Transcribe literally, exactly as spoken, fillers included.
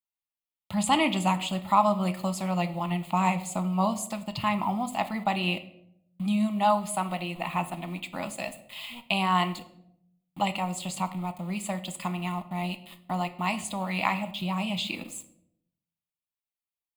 percentage is actually probably closer to like one in five. So most of the time, almost everybody, you know somebody that has endometriosis. And like I was just talking about, the research is coming out, right? Or like my story, I have G I issues.